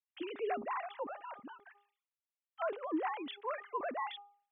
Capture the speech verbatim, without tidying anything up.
Kézilabdára fogadhatnak. Az online sportfogadás